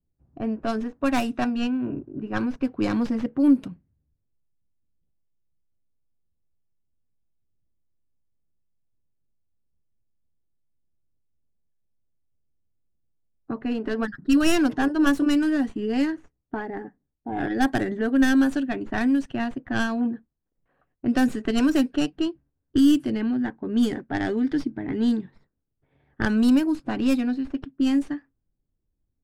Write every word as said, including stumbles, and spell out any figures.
Entonces, por ahí también, digamos que cuidamos ese punto. Ok, entonces, bueno, aquí voy anotando más o menos las ideas para, para, ¿verdad? Para luego nada más organizarnos qué hace cada una. Entonces, tenemos el queque y tenemos la comida para adultos y para niños. A mí me gustaría, yo no sé usted qué piensa,